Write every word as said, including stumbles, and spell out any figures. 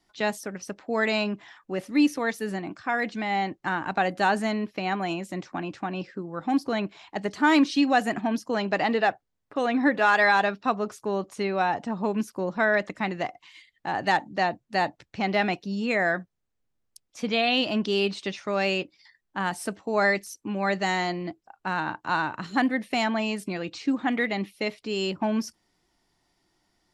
just sort of supporting with resources and encouragement uh, about a dozen families in twenty twenty who were homeschooling. At the time, she wasn't homeschooling, but ended up pulling her daughter out of public school to uh, to homeschool her at the kind of the, uh, that that that pandemic year. Today, Engage Detroit uh, supports more than uh, uh, one hundred families, nearly two hundred fifty homeschool